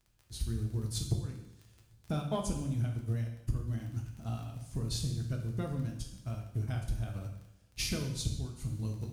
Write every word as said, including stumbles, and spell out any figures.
it's really worth supporting. Uh, often when you have a grant program uh, for a state or federal government, uh, you have to have a show of support from local